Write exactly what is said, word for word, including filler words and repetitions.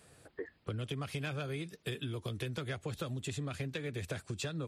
Pues no te imaginas, David, eh, lo contento que has puesto a muchísima gente que te está escuchando.